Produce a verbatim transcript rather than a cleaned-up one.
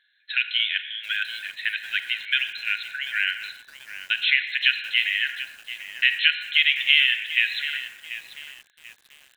Tucky and Ole Miss intended like these middle-class programs, a chance to just get in, and just getting in is